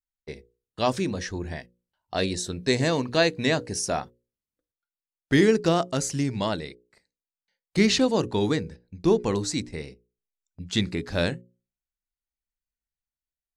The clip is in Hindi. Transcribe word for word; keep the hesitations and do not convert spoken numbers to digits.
काफी मशहूर हैं। आइए सुनते हैं उनका एक नया किस्सा। पेड़ का असली मालिक। केशव और गोविंद दो पड़ोसी थे जिनके घर